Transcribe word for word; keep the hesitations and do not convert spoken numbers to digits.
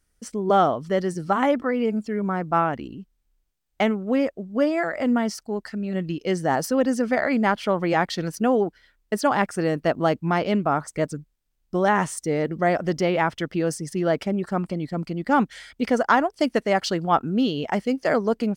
this love that is vibrating through my body. And where, where in my school community is that? So it is a very natural reaction. It's no, it's no accident that like my inbox gets blasted right the day after P O C C, like, can you come, can you come, can you come? Because I don't think that they actually want me. I think they're looking